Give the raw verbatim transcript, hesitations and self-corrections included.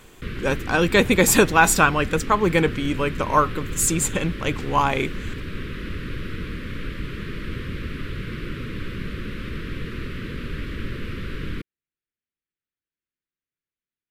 I, like I think I said last time, like that's probably going to be like the arc of the season, like why.